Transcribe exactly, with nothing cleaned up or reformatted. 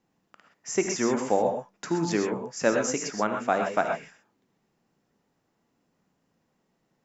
six zero four, two zero, seven six one five five.